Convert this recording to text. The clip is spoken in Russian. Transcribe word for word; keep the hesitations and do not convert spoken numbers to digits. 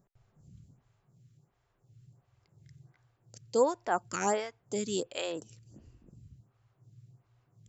кто такая ториэль